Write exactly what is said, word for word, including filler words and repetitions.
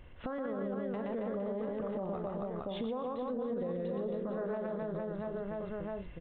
Finally, after a moment's pause, she walked to the window to look for her husband.